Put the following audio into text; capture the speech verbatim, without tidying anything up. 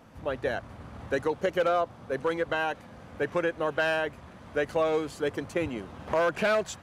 my deck. They go pick it up, they bring it back, they put it in our bag, they close, they continue. Our accounts